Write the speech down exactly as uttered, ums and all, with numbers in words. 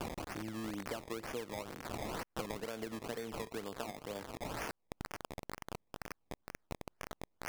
quindi già questo è una grande differenza che ho notato, ecco.